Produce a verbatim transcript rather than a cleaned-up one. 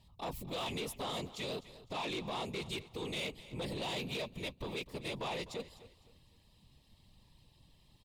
अफगानिस्तान च तालिबान दी जित्तू ने महिलाएं गी अपने भविक्ख दे बारे च